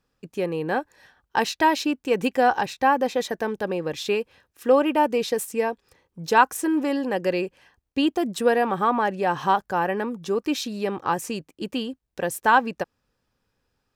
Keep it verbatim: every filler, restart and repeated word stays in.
इत्यनेन अष्टाशीत्यधिक अष्टादशशतं तमे वर्षे फ्लोरिडा देशस्य जाक्सन्विल् नगरे पीतज्वर महामार्याः कारणं ज्योतिषीयम् आसीत् इति प्रस्तावितम्।